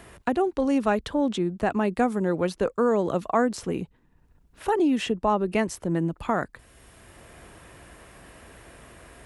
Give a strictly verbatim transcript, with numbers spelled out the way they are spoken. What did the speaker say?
I don't believe I told you that my governor was the Earl of Ardsley. Funny you should bob against them in the park.